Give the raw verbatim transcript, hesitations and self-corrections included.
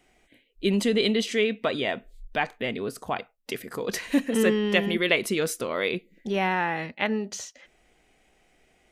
into the industry. But yeah, back then it was quite difficult. So mm. definitely relate to your story. Yeah. And